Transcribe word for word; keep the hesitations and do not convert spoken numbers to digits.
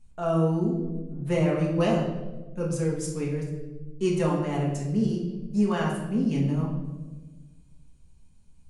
Oh, very well, observed Squeakers. It don't matter to me. You asked me, you know.